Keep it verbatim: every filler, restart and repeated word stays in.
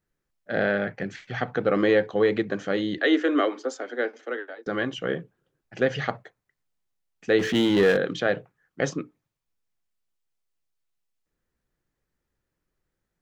آه كان في حبكه دراميه قويه جدا في اي اي فيلم او مسلسل على فكره تتفرج عليه زمان شويه، هتلاقي في حبكه، تلاقي في آه مش عارف، بحس إن-